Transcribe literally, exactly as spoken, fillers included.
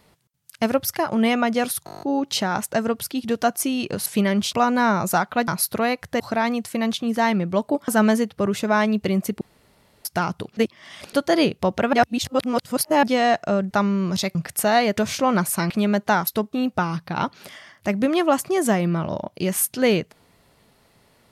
Evropská unie Maďarsku část evropských dotací zfinančila na základě nástroje, které chránit finanční zájmy bloku a zamezit porušování principů státu. To tedy poprvé v státě tam řeknce, je to šlo na sankněme ta stopní páka, tak by mě vlastně zajímalo, jestli